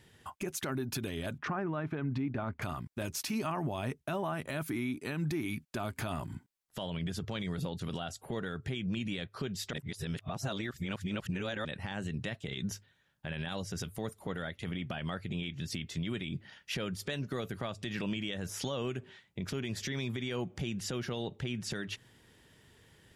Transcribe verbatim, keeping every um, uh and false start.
Get started today at try life M D dot com. That's T R Y L I F E M D dot com. Following disappointing results over the last quarter, paid media could start it has in decades. An analysis of fourth quarter activity by marketing agency Tenuity showed spend growth across digital media has slowed, including streaming video, paid social, paid search,